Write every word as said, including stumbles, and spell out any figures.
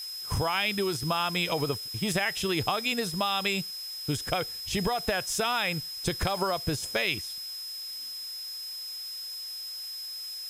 crying to his mommy over the, he's actually hugging his mommy, who's, co- she brought that sign to cover up his face.